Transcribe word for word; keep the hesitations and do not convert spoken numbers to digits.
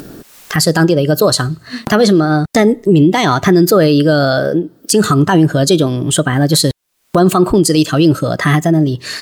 他是当地的一个座商。他为什么在明代啊，他能作为一个京杭大运河这种说白了就是官方控制的一条运河，他还在那里